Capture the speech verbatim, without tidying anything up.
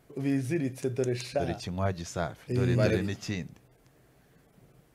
biziritse dore sha dore kinywa gisafi dore dore n'ikindi